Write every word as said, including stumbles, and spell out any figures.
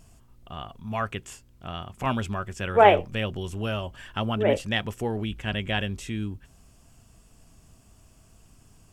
uh, markets, uh, farmers markets that are right. avail- available as well. I wanted right. to mention that before we kind of got into